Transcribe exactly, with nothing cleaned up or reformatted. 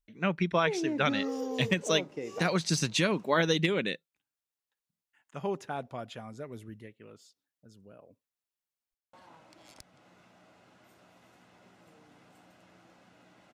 No, people actually have done it. And it's like, okay, that was just a joke. Why are they doing it? The whole Tide Pod challenge, that was ridiculous as well.